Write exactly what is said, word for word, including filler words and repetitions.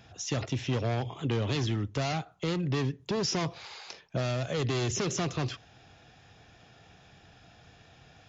certifieront de résultats et des deux cents euh, et des cinq cent trente